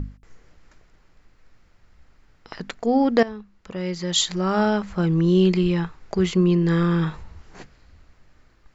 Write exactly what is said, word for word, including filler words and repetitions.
Откуда произошла фамилия Кузьмина?